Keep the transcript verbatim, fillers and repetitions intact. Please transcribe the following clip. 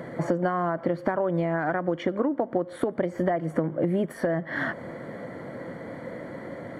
Создана трехсторонняя рабочая группа под сопредседательством вице